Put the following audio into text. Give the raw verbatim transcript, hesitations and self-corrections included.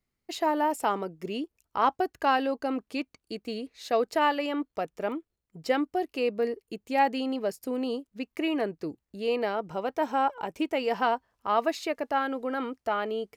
पाकशालासामग्री, आपत्कालोकं kit इति शौचालयं पत्रं, जम्पर् केबल् इत्यादीनि वस्तूनि विक्रीणन्तु येन भवतः अतिथयः आवश्यकतानुगुणं तानि